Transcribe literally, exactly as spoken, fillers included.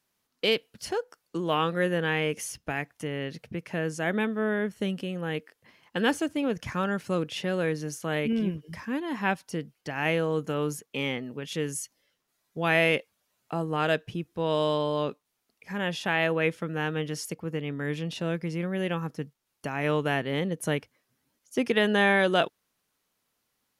It took longer than I expected because I remember thinking like and that's the thing with counterflow chillers is like you Mm. kinda have to dial those in, which is why a lot of people kinda shy away from them and just stick with an immersion chiller 'cause you don't really don't have to dial that in. It's like, stick it in there, let